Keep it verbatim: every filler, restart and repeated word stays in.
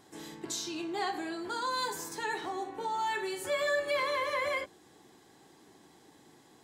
but she never lost her hope or resilience.